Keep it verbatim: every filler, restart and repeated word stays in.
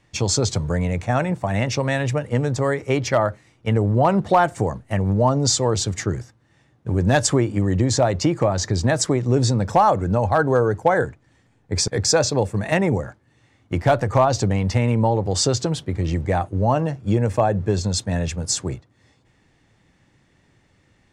system, bringing accounting, financial management, inventory, H R into one platform and one source of truth. With NetSuite, you reduce I T costs because NetSuite lives in the cloud with no hardware required, accessible from anywhere. You cut the cost of maintaining multiple systems because you've got one unified business management suite.